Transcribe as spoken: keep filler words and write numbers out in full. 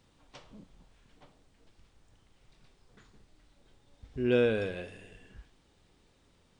le